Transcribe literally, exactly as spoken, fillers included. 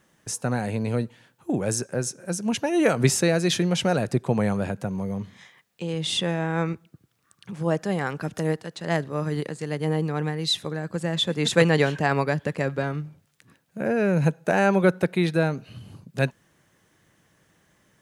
Kezdtem elhinni, hogy hú, ez, ez, ez most már egy olyan visszajelzés, hogy most már lehet, hogy komolyan vehetem magam. És uh, volt olyan, kaptál őt a családból, hogy azért legyen egy normális foglalkozásod is, vagy nagyon támogattak ebben? Hát támogattak is, de... de